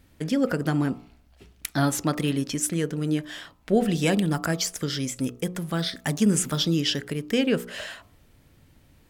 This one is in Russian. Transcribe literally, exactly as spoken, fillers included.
Дело, когда мы смотрели эти исследования по влиянию на качество жизни. Это важ... один из важнейших критериев